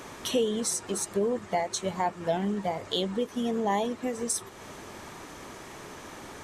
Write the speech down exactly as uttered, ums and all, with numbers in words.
case, it's good that you have learned that everything in life has its